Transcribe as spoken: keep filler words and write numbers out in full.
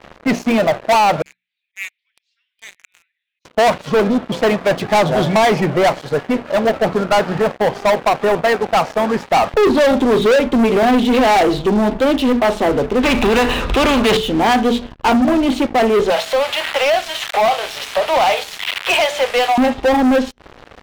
piscina, quadra, esportes olímpicos serem praticados dos mais diversos aqui, é uma oportunidade de reforçar o papel da educação no Estado. Os outros oito milhões de reais do montante repassado à Prefeitura foram destinados à municipalização de três escolas estaduais que receberam reformas